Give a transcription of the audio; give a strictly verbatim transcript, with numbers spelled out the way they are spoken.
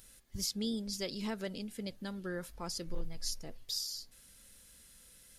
This means that you have an infinite number of possible next steps.